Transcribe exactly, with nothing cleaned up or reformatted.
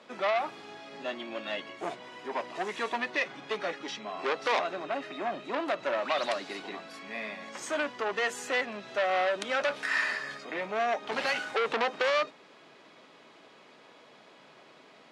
が何もないです。よかった。攻撃を止めていってん回復します。やった。あ、でもライフよん、よんだったらまだまだいけるいけるんですね。スルトでセンターにアタック。それも止めたい。お、止まった。